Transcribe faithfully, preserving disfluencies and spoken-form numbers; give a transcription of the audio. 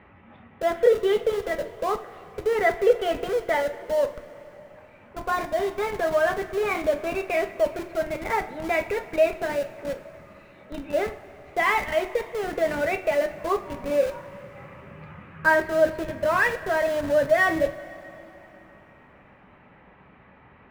Replicating telescope, இது replicating telescope. இப்போ பாருங்க, இது இந்த உலகத்துலேயே அந்த பெரிய டெலஸ்கோப்னு சொன்னல, இந்த இடத்துல பிளேஸ் ஆயிருக்கு. இது சார் ஐசக் நியூட்டனோட டெலஸ்கோப். இது அது ஒரு சில டிராயிங்ஸ் வரையும் போது அந்த